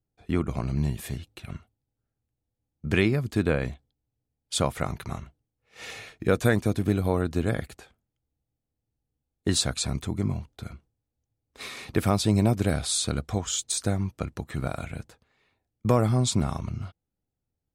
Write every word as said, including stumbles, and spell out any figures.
gjorde honom nyfiken. Brev till dig, sa Frankman. Jag tänkte att du ville ha det direkt. Isaksen tog emot det. Det fanns ingen adress eller poststämpel på kuvertet. Bara hans namn.